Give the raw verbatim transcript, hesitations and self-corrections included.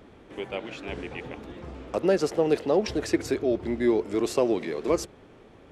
Это обычная облепиха. Одна из основных научных секций OpenBio – вирусология.